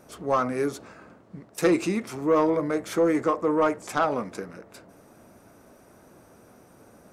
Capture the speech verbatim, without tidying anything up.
one is take each role and make sure you got the right talent in it.